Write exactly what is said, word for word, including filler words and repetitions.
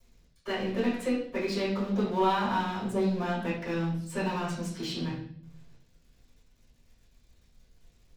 té interakci, takže komu to volá a zajímá, tak se na vás moc těšíme.